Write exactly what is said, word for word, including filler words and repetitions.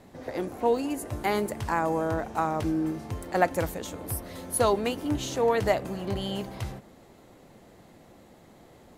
Employees and our um, elected officials. So making sure that we lead